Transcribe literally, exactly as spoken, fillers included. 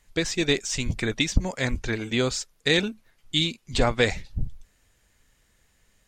especie de sincretismo entre el dios El y Yahveh.